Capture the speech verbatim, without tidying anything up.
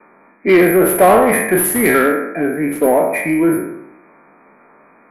He is astonished to see her, as he thought she was